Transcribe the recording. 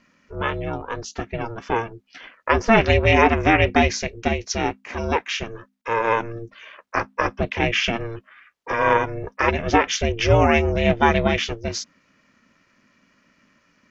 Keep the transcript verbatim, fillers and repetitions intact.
manual and stuck it on the phone. And thirdly, we had a very basic data collection um, application, um, and it was actually during the evaluation of this